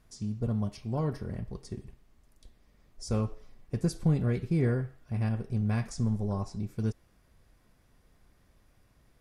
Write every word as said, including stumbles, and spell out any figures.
but a much larger amplitude. So at this point right here, I have a maximum velocity for this.